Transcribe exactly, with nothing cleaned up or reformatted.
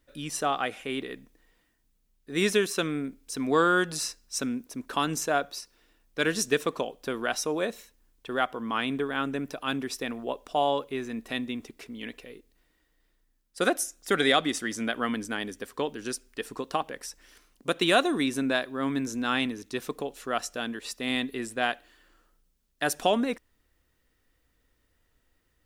Esau I hated. These are some some words, some some concepts that are just difficult to wrestle with, to wrap our mind around them, to understand what Paul is intending to communicate. So that's sort of the obvious reason that Romans nine is difficult. They're just difficult topics. But the other reason that Romans nine is difficult for us to understand is that as Paul makes